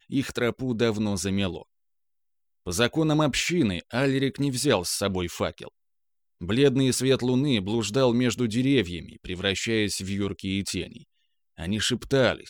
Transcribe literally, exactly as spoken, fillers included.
их тропу давно замело. По законам общины Альрик не взял с собой факел. Бледный свет луны блуждал между деревьями, превращаясь в юркие тени. Они шептались,